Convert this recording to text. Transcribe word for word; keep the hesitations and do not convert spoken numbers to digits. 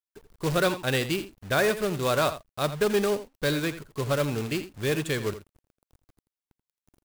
కుహరం అనేది డయాఫ్రమ్ ద్వారా అబ్డోమినో పెల్విక్ కుహరం నుండి వేరు చేయబడుతుంది.